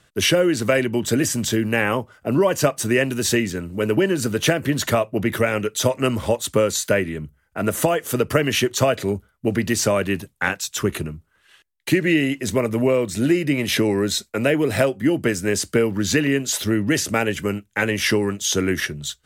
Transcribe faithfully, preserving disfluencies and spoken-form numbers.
The show is available to listen to now and right up to the end of the season, when the winners of the Champions Cup will be crowned at Tottenham Hotspur Stadium and the fight for the Premiership title will be decided at Twickenham. Q B E is one of the world's leading insurers, and they will help your business build resilience through risk management and insurance solutions.